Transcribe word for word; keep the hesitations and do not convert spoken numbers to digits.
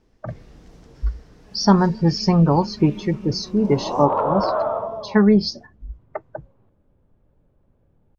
Some of his singles featured the Swedish vocalist Teresa.